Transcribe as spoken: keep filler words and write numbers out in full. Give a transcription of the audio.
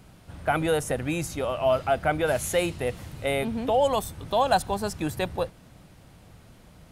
cambio de servicio o, o cambio de aceite, eh, uh-huh. todos los, todas las cosas que usted puede